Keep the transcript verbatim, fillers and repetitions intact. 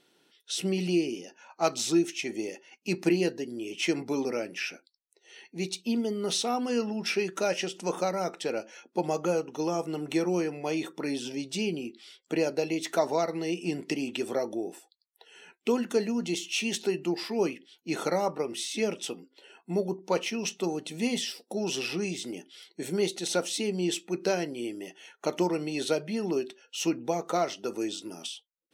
смелее, отзывчивее и преданнее, чем был раньше. Ведь именно самые лучшие качества характера помогают главным героям моих произведений преодолеть коварные интриги врагов. Только люди с чистой душой и храбрым сердцем могут почувствовать весь вкус жизни вместе со всеми испытаниями, которыми изобилует судьба каждого из нас.